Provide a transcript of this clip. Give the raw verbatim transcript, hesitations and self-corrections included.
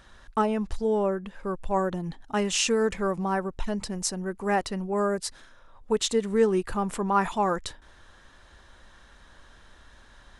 I implored her pardon. I assured her of my repentance and regret in words which did really come from my heart.